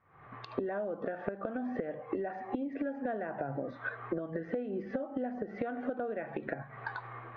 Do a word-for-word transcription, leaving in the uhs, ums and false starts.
La otra fue conocer las Islas Galápagos, donde se hizo la sesión fotográfica.